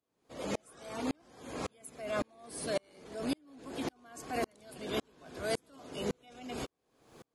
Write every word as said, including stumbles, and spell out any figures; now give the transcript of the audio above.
este año y esperamos eh, lo mismo, un poquito más para el año dos mil veinticuatro. Esto en qué beneficio